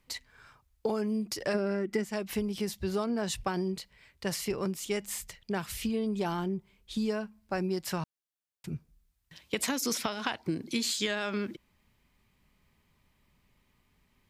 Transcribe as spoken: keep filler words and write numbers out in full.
Und äh, deshalb finde ich es besonders spannend, dass wir uns jetzt nach vielen Jahren hier bei mir zu Hause treffen. Jetzt hast du es verraten. Ich... Ähm